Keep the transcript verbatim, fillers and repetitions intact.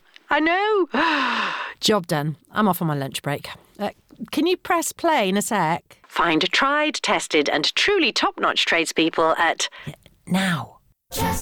I know. Job done. I'm off on my lunch break. Uh, can you press play in a sec? Find tried, tested and truly top-notch tradespeople at... Now.